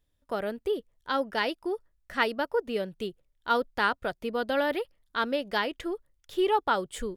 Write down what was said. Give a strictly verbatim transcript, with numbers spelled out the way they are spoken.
କରନ୍ତି ଆଉ ଗାଈକୁ ଖାଇବାକୁ ଦିଅନ୍ତି ଆଉ ତା ପ୍ରତିବଦଳରେ ଆମେ ଗାଈଠୁ କ୍ଷୀର ପାଉଛୁ ।